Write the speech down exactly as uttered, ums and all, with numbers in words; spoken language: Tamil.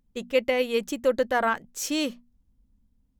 டிக்கெட்ட எச்சி தொட்டு தரான், சீ.